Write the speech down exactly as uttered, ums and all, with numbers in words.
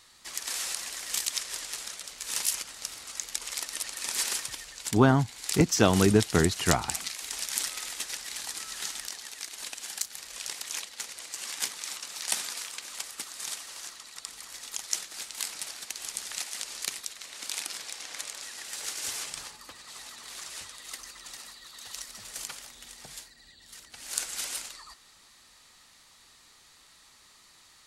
Well, it's only the first try.